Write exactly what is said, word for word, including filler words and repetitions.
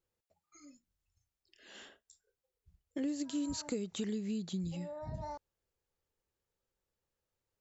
лезгинское телевидение